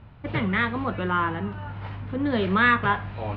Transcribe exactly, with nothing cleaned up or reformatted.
แค่แต่งหน้าก็หมดเวลาแล้วเขาเหนื่อยมากแล้ว